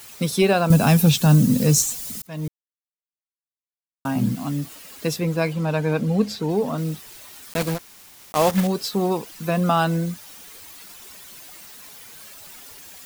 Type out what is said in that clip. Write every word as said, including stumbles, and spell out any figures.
nicht jeder damit einverstanden ist, wenn ein. Und deswegen sage ich immer, da gehört Mut zu. Und da gehört auch Mut zu, wenn man